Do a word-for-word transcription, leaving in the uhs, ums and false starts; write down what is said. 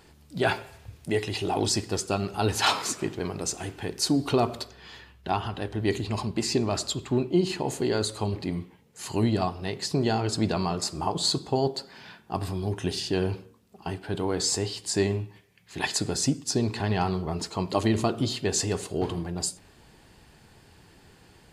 Ja, wirklich lausig, dass dann alles ausgeht, wenn man das iPad zuklappt. Da hat Apple wirklich noch ein bisschen was zu tun. Ich hoffe ja, es kommt im Frühjahr nächsten Jahres wieder mal als Maus-Support, aber vermutlich äh, iPadOS sechzehn, vielleicht sogar siebzehn, keine Ahnung, wann es kommt. Auf jeden Fall, ich wäre sehr froh drum, wenn das